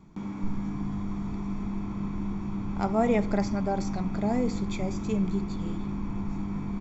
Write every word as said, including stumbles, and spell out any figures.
авария в краснодарском крае с участием детей